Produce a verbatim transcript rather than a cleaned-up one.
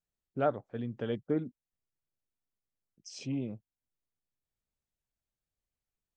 Claro, el intelecto, y- sí,